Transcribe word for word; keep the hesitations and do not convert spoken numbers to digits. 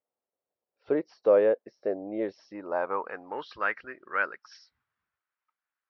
Fritz Toya stands near sea level and most likely relics.